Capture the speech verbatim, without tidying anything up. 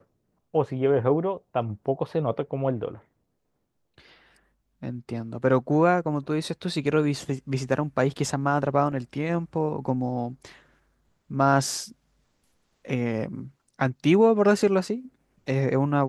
O si lleves euro, tampoco se nota como el dólar. Entiendo. Pero Cuba, como tú dices tú, si quiero vis- visitar un país quizás más atrapado en el tiempo, como más eh, antiguo, por decirlo así, eh, es una